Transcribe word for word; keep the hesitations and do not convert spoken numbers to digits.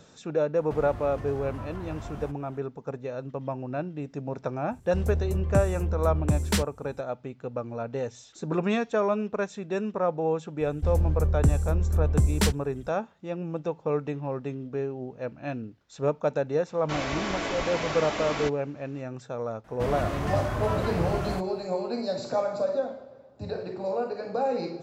sudah ada beberapa B U M N yang sudah mengambil pekerjaan pembangunan di Timur Tengah dan P T Inka yang telah mengekspor kereta api ke Bangladesh. Sebelumnya, calon Presiden Prabowo Subianto mempertanyakan strategi pemerintah yang membentuk holding-holding B U M N. Sebab kata dia selama ini masih ada beberapa B U M N yang salah kelola. Kok bikin holding-holding-holding yang sekarang saja tidak dikelola dengan baik.